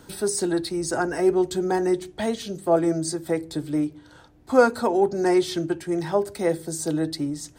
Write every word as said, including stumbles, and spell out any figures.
facilities unable to manage patient volumes effectively, poor coordination between healthcare facilities,